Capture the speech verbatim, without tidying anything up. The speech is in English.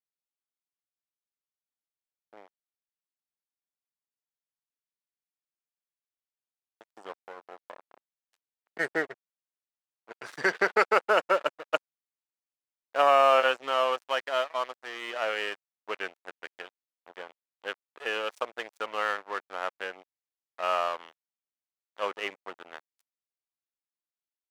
This is a horrible problem. uh, no, it's like, uh, honestly, I wouldn't nitpick it again. If, if something similar were to happen, um, I would aim for the net.